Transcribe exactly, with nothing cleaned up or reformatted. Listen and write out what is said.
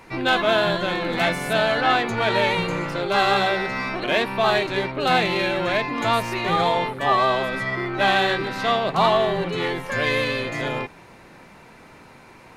Nevertheless, sir, I'm willing to learn, but if I do play you, it must be all fours, then shall hold you three to